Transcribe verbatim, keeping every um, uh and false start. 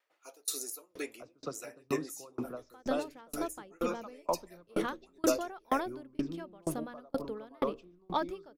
hatte zu Saisonbeginn seine କଦମ ହ୍ରାସ ପାଇଥିବା ବେଳେ ଏହା ପୂର୍ବର ଅଣଦୁର୍ଭିକ୍ଷ ବର୍ଷମାନଙ୍କ ତୁଳନାରେ ଅଧିକ